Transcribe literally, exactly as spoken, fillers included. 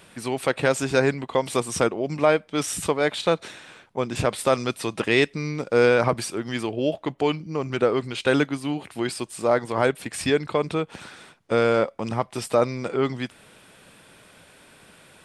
so verkehrssicher hinbekommst, dass es halt oben bleibt bis zur Werkstatt. Und ich habe es dann mit so Drähten, äh, habe ich es irgendwie so hochgebunden und mir da irgendeine Stelle gesucht, wo ich sozusagen so halb fixieren konnte. Äh, und habe das dann irgendwie